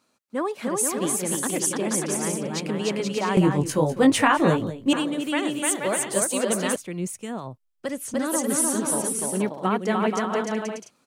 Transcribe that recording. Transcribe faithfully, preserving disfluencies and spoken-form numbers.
Knowing how to speak and understand a new language can be an invaluable tool when traveling, meeting new friends, or just even to master a new skill. But it's not always simple when you're bogged down by